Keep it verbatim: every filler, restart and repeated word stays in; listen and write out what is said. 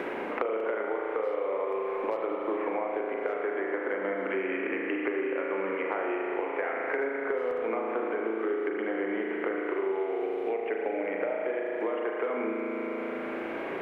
care vor să vadă lucruri frumoase pictate de către membrii echipei a domnului Mihai Oltean. Cred că un astfel de lucru este binevenit pentru orice comunitate. Vă așteptăm